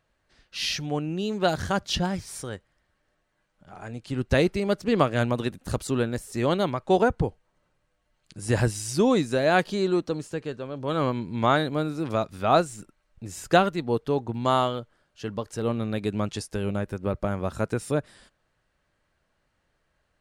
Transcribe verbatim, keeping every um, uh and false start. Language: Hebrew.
שמונים ואחת תשע עשרה. אני כאילו טעיתי עם עצמי, מה ריאל מדריד התחפשו לנס ציונה? מה קורה פה? זה הזוי, זה היה כאילו, אתה מסתכל, אתה אומר, בוא נראה, מה, מה זה? ואז נזכרתי באותו גמר של ברצלונה נגד מנצ'סטר יונייטד ב-אלפיים ואחת עשרה,